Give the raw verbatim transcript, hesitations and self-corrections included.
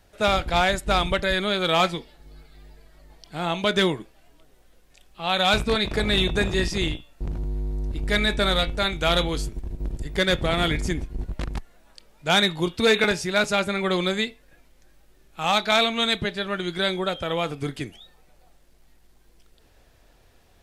కాయస్త అంబటయ్యనో ఏదో రాజు అంబదేవుడు ఆ రాజుతో ఇక్కడనే యుద్ధం చేసి ఇక్కడనే తన రక్తాన్ని దారబోసింది, ఇక్కడనే ప్రాణాలు ఇచ్చింది. దానికి గుర్తుగా ఇక్కడ శిలాశాసనం కూడా ఉన్నది. ఆ కాలంలోనే పెట్టినటువంటి విగ్రహం కూడా తర్వాత దొరికింది.